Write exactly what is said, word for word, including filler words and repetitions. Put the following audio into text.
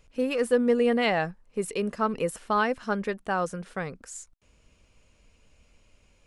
He is a millionaire. His income is five hundred thousand francs.